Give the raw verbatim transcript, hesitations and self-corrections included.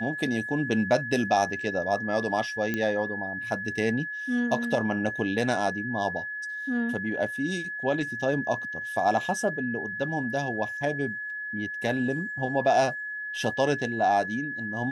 ممكن يكون بنبدل بعد كده، بعد ما يقعدوا معاه شوية يقعدوا مع حد تاني امم أكتر من إن كلنا قاعدين مع بعض. امم فبيبقى فيه كواليتي تايم أكتر. فعلى حسب اللي قدامهم ده هو حابب يتكلم، هما بقى شطارة اللي قاعدين إن هم